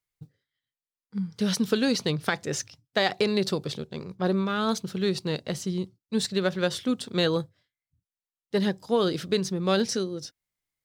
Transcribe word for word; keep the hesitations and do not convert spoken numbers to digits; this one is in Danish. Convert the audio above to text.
Det var sådan en forløsning, faktisk. Da jeg endelig tog beslutningen, var det meget sådan forløsende at sige, nu skal det i hvert fald være slut med den her gråd i forbindelse med måltidet.